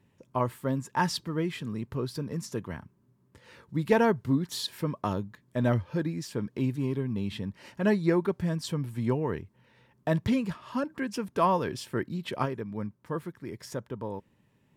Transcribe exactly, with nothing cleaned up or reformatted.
our friends aspirationally post on Instagram. We get our boots from UGG and our hoodies from Aviator Nation and our yoga pants from Vuori. And paying hundreds of dollars for each item when perfectly acceptable